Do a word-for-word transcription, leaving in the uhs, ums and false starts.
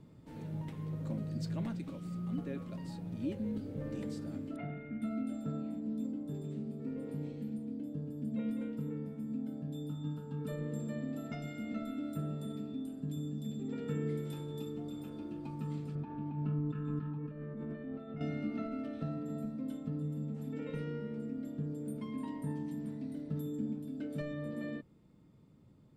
Kommt ins Grammatikow am Dellplatz jeden Dienstag.